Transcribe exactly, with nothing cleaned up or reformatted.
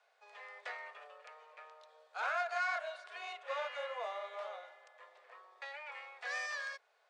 I got a street walking woman.